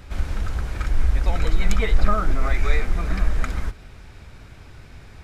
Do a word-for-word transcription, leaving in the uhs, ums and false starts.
It's almost, if you get it turned the right way, it comes out.